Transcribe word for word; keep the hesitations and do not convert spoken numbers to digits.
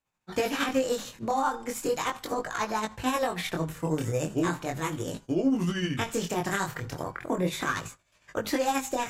Dann hatte ich morgens den Abdruck einer Perlonstrumpfhose oh. auf der Wange. Rosi! Hat sich da drauf gedruckt, ohne Scheiß. Und zuerst der